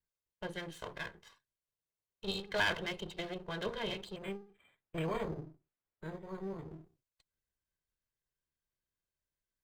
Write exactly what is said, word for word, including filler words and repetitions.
fazendo salgado. E claro, né, que de vez em quando eu ganho aqui, né? Eu amo. Amo, amo, amo.